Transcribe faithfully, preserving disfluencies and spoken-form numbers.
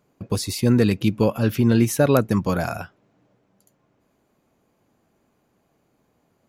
la posición del equipo al finalizar la temporada.